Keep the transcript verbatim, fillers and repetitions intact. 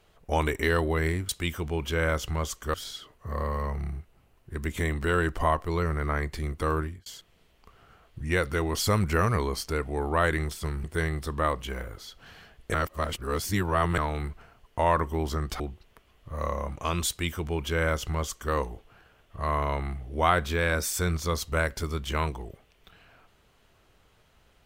on the airwaves, Speakable Jazz Must Go. Um, it became very popular in the nineteen thirties. Yet there were some journalists that were writing some things about jazz. And I see around my own articles entitled um, Unspeakable Jazz Must Go. Um, why Jazz Sends Us Back to the Jungle.